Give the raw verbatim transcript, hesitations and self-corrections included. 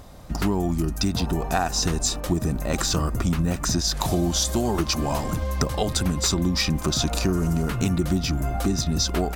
Grow your digital assets with an X R P Nexus Cold Storage Wallet, the ultimate solution for securing your individual, business, or